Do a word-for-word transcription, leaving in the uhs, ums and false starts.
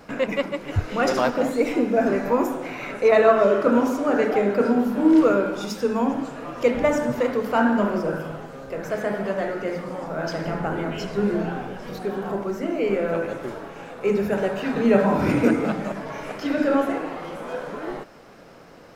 Moi, je trouve que c'est une bonne réponse. Et alors, euh, commençons avec euh, comment vous, euh, justement, quelle place vous faites aux femmes dans vos œuvres. Comme ça, ça vous donne à l'occasion euh, à chacun de parler un petit peu de, de ce que vous proposez et, euh, et de faire de la pub. Oui, Laurent. Qui veut commencer ?